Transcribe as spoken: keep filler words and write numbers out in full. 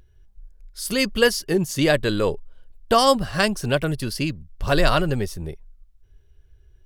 "Sleepless in Seattle" లో Tom Hanks నటన చూసి భలే ఆనందమేసింది.